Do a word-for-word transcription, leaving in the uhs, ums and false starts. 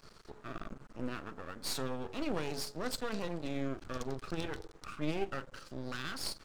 um, in that regard. So anyways, let's go ahead and do, uh, we'll create, a, create our class